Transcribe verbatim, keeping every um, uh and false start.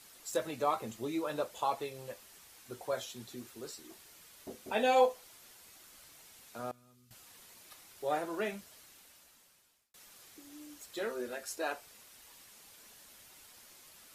Stephanie Dawkins, will you end up popping the question to Felicity? I know. Um, well, I have a ring. It's generally the next step.